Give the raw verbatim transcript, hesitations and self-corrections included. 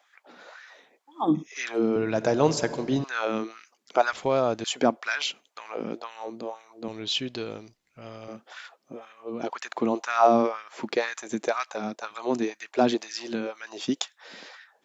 Et le- la Thaïlande, ça combine euh, à la fois de superbes plages dans le, dans, dans- dans le sud, euh, euh, euh, à côté de Koh Lanta, euh, Phuket, et cetera. Tu as, vraiment des, des plages et des îles euh, magnifiques.